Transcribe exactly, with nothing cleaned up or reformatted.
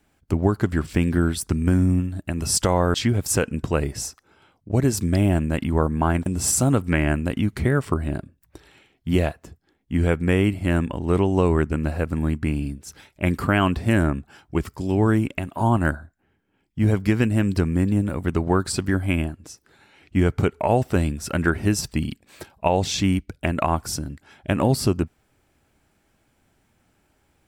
The work of your fingers, the moon, and the stars you have set in place. What is man that you are mindful, and the Son of Man that you care for him? Yet you have made him a little lower than the heavenly beings, and crowned him with glory and honor. You have given him dominion over the works of your hands. You have put all things under his feet, all sheep and oxen, and also the